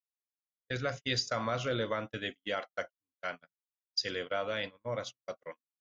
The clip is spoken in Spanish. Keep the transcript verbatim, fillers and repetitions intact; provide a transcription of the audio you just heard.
Es la fiesta más relevante de Villarta-Quintana, celebrada en honor a su patrón.